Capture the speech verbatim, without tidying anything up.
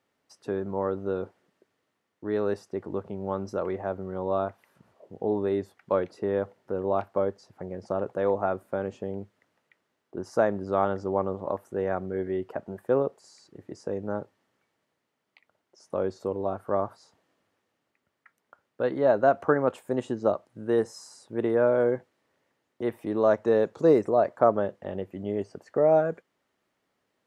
to more of the realistic looking ones that we have in real life. All these boats here, the lifeboats, if I can get inside it, they all have furnishing the same design as the one off the um, movie Captain Phillips, if you've seen that. It's those sort of life rafts. But yeah, that pretty much finishes up this video. If you liked it, please like, comment, and if you're new, subscribe.